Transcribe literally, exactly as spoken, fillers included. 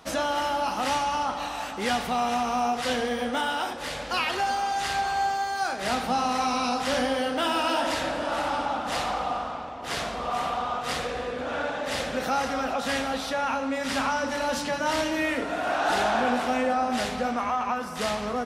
زهرة يا فاطمة أعلى يا فاطمة لخادم الحسين الشاعر ميرزا عادل الأشكناني يوم القيامة الدمعة عالزهرة